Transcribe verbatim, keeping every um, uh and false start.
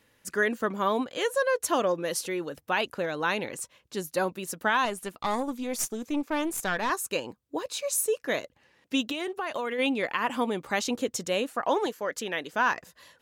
Grin from home isn't a total mystery with Bite Clear aligners. Just don't be surprised if all of your sleuthing friends start asking, what's your secret? Begin by ordering your at-home impression kit today for only fourteen ninety-five.